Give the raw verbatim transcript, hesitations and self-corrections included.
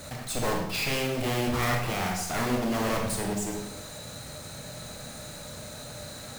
to the Chain Gang Podcast. I don't even know what episode this is.